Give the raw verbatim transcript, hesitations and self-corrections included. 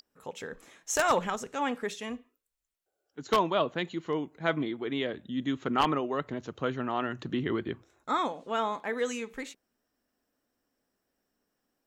culture. So, how's it going, Christian? It's going well. Thank you for having me, Whitney. Uh, you do phenomenal work, and it's a pleasure and honor to be here with you. Oh, well, I really appreciate